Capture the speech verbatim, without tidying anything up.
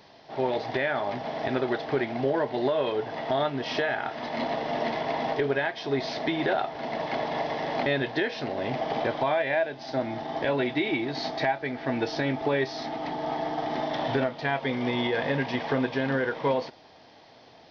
coils down, in other words putting more of a load on the shaft, it would actually speed up. And additionally, if I added some L E Ds tapping from the same place that I'm tapping the uh, energy from the generator coils